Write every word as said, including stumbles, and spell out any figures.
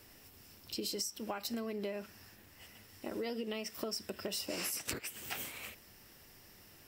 She's just watching the window. Got a real good, nice close-up of Chris' face.